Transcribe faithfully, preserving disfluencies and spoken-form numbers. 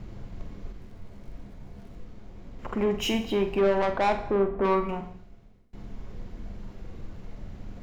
Включите геолокацию тоже.